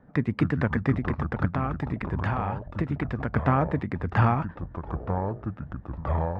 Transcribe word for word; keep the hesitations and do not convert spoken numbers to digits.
Titikita taka titikita taka ta titikita ta titikita taka ta titikita ta